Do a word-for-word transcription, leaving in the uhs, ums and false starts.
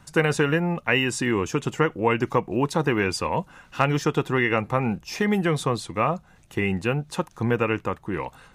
스탠에서 열린 아이에스유 쇼트트랙 월드컵 오 차 대회에서 한국 쇼트트랙의 간판 최민정 선수가 개인전 첫 금메달을 땄고요.